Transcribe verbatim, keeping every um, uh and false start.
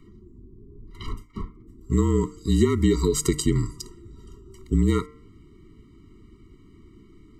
Но я бегал с таким. У меня